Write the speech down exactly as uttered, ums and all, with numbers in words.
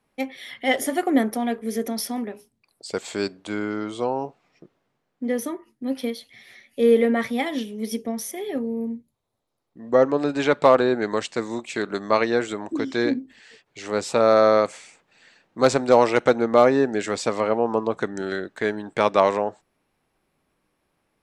OK. Heu, ça fait combien de temps là que vous êtes ensemble? Ça fait deux ans. deux ans? OK. Et le mariage, vous y pensez ou? Bah, elle m'en a déjà parlé, mais moi je t'avoue que le mariage de mon côté, je vois ça. Moi, ça me dérangerait pas de me marier, mais je vois ça vraiment maintenant comme euh, quand même une perte d'argent.